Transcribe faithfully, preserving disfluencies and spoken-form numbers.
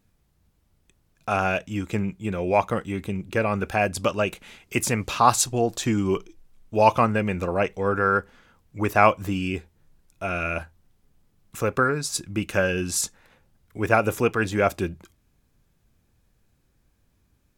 uh, you can, you know, walk, you can get on the pads, but like it's impossible to walk on them in the right order without the uh, flippers, because without the flippers, you have to